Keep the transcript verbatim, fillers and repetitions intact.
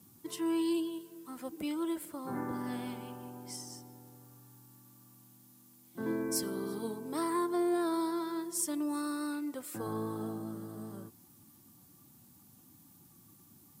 dream of a beautiful place, so marvelous and wonderful.